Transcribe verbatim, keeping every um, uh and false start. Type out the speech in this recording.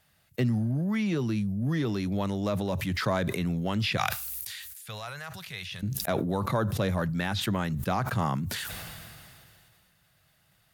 and really, really want to level up your tribe in one shot, fill out an application at work hard play hard mastermind dot com.